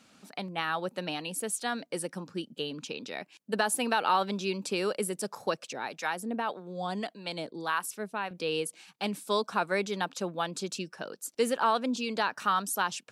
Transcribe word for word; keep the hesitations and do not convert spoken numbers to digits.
and now with the Mani system is a complete game changer. The best thing about Olive and June too is it's a quick dry. Dries in about one minute, lasts for five days, and full coverage in up to one to two coats. Visit olive and june dot com slash